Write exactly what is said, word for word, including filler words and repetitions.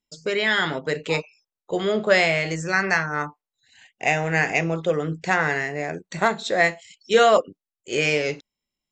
Speriamo perché comunque l'Islanda è una, è molto lontana in realtà, cioè io eh,